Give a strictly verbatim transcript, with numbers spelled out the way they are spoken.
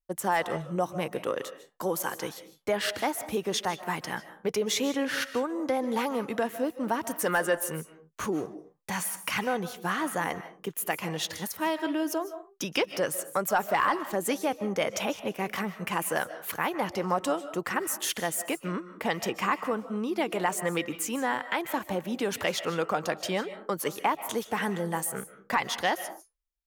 Zeit und noch mehr Geduld. Großartig. Der Stresspegel steigt weiter. Mit dem Schädel stundenlang im überfüllten Wartezimmer sitzen. Puh, das kann doch nicht wahr sein. Gibt's da keine stressfreiere Lösung? Die gibt es. Und zwar für alle Versicherten der Techniker Krankenkasse. Frei nach dem Motto, du kannst Stress skippen, können T K-Kunden niedergelassene Mediziner einfach per Videosprechstunde kontaktieren und sich ärztlich behandeln lassen. Kein Stress?